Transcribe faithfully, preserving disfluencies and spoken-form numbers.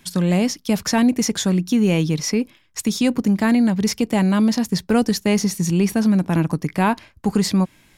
στολές και αυξάνει τη σεξουαλική διέγερση, στοιχείο που την κάνει να βρίσκεται ανάμεσα στις πρώτες θέσεις της λίστας με τα ναρκωτικά που χρησιμοποιούν.